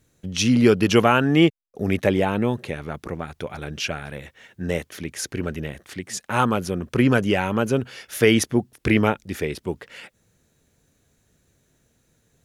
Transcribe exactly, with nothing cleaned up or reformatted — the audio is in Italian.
Giglio De Giovanni, un italiano che aveva provato a lanciare Netflix prima di Netflix, Amazon prima di Amazon, Facebook prima di Facebook.